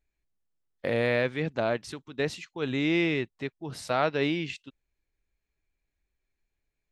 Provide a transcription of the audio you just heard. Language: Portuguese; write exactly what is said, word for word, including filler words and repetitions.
É verdade. Se eu pudesse escolher ter cursado aí,